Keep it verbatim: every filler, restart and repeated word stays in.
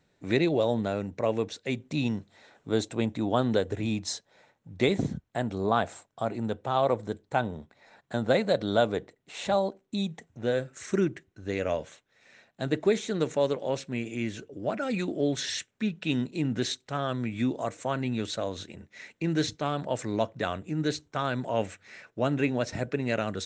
very well-known Proverbs eighteen, verse twenty-one, that reads, "Death and life are in the power of the tongue, and they that love it shall eat the fruit thereof." And the question the Father asked me is, what are you all speaking in this time you are finding yourselves in? In this time of lockdown, in this time of wondering what's happening around us,